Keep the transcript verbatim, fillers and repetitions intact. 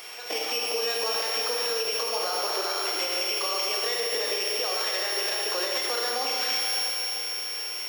El círculo econométrico fluídico modal, afortunadamente, es como siempre desde la Dirección General de Tráfico les recordamos